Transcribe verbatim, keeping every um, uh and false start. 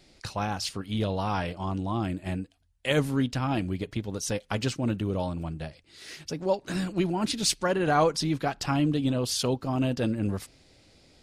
class for E L I online, and every time we get people that say, I just want to do it all in one day. It's like, well, we want you to spread it out so you've got time to, you know, soak on it and, and ref-